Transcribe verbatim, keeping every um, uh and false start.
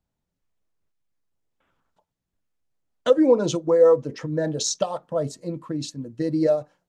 Everyone is aware of the tremendous stock price increase in NVIDIA